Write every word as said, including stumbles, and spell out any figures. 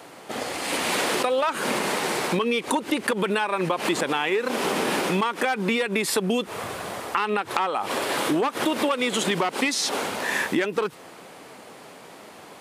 telah mengikuti kebenaran baptisan air, maka dia disebut anak Allah. Waktu Tuhan Yesus dibaptis, yang ter